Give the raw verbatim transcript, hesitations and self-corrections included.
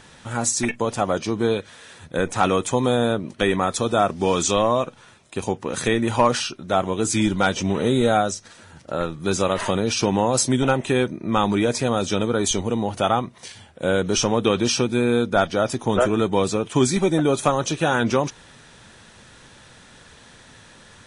هستید با توجه به تلاطم قیمت‌ها در بازار که خب خیلی هاش در واقع زیر مجموعه ای از وزارتخانه شماست. میدونم که مأموریتی هم از جانب رئیس جمهور محترم به شما داده شده در جهت کنترل بازار. توضیح بدین لطفاً آنچه که انجام